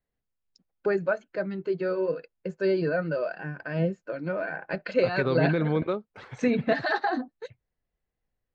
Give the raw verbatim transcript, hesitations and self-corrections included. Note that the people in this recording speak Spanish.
Pues básicamente yo estoy ayudando a, a esto, ¿no? A, a ¿A que crearla. domine el mundo? Sí.